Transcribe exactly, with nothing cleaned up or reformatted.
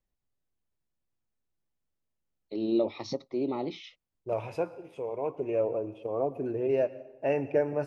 لو حسبت ايه معلش؟ لو حسبت السعرات اللي السعرات اللي هي ايا كان